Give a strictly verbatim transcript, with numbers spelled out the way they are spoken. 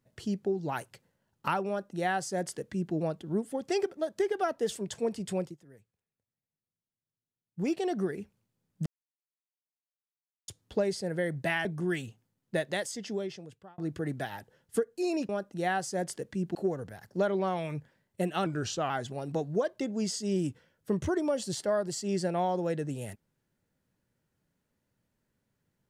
people like. I want the assets that people want to root for. Think, think about this from twenty twenty-three. We can agree that this place in a very bad agree that that situation was probably pretty bad. For any want the assets that people quarterback, let alone an undersized one. But what did we see from pretty much the start of the season all the way to the end?